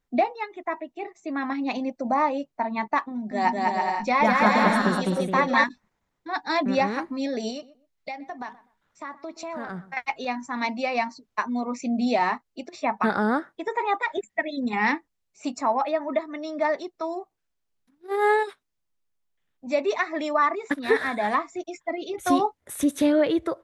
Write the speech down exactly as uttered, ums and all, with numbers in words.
Dan yang kita pikir si mamahnya ini tuh baik, ternyata enggak. Jadi isi tanah, dia hak milik. Dan tebak, satu cewek yang sama dia yang suka ngurusin dia, itu siapa? Itu ternyata istrinya si cowok yang udah meninggal itu. Jadi ahli warisnya adalah si istri itu. Si, si cewek itu.